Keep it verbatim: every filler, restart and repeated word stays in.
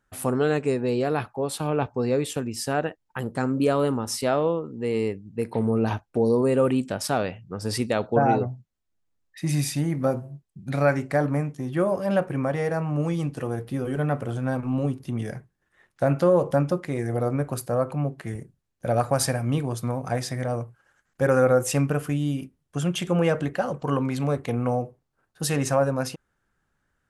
La forma en la que veía las cosas o las podía visualizar han cambiado demasiado de, de cómo las puedo ver ahorita, ¿sabes? No sé si te ha ocurrido. Claro. Sí, sí, sí, va radicalmente. Yo en la primaria era muy introvertido, yo era una persona muy tímida. Tanto, tanto que de verdad me costaba como que trabajo hacer amigos, ¿no? A ese grado. Pero de verdad siempre fui, pues, un chico muy aplicado, por lo mismo de que no socializaba demasiado.